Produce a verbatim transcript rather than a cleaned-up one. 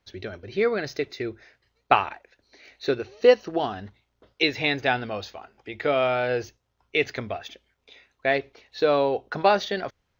to be doing. But here we're going to stick to five. So the fifth one is hands down the most fun because it's combustion. Okay, so combustion,